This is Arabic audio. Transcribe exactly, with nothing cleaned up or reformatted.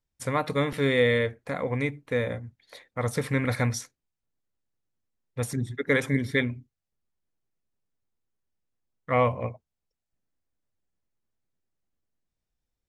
سمعته كمان في بتاع أغنية آه، رصيف نمرة خمسة، بس مش فاكر اسم الفيلم. اه اه.